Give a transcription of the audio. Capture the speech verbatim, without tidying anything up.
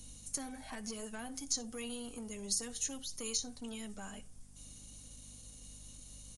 Stan had the advantage of bringing in the reserve troops stationed nearby.